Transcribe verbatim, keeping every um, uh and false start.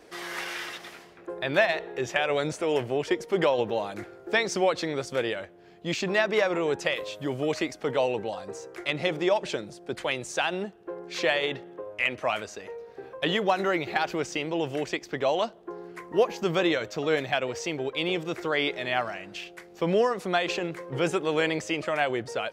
And that is how to install a Vortex pergola blind. Thanks for watching this video. You should now be able to attach your Vortex pergola blinds and have the options between sun, shade, and privacy. Are you wondering how to assemble a Vortex pergola? Watch the video to learn how to assemble any of the three in our range. For more information, visit the Learning Centre on our website.